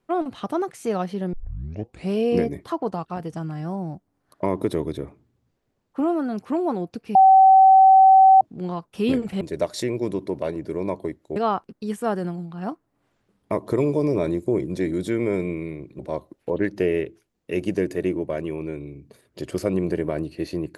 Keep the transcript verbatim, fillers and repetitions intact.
그럼 바다 낚시 가시려면 배 네네. 타고 나가야 되잖아요. 아, 그죠, 그죠. 그러면은 그런 건 어떻게 뭔가 네. 개인 이제 낚시 인구도 또 많이 늘어나고 있고, 배가 있어야 되는 건가요? 아, 그런 거는 아니고, 이제 요즘은 막 어릴 때 애기들 데리고 많이 오는 이제 조사님들이 많이 계시니까,